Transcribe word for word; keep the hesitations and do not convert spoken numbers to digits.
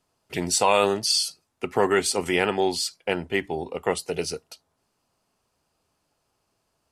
in silence the progress of the animals and people across the desert.